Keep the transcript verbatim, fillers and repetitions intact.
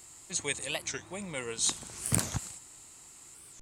with electric wing mirrors.